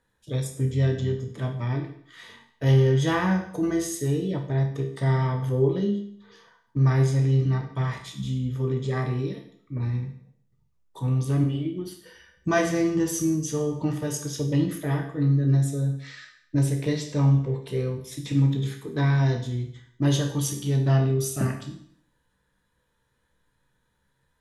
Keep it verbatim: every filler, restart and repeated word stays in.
estresse do dia a dia do trabalho. É, eu já comecei a praticar vôlei, mais ali na parte de vôlei de areia, né, com os amigos, mas ainda assim, sou, confesso que eu sou bem fraco ainda nessa, nessa questão, porque eu senti muita dificuldade, mas já conseguia dar ali o saque.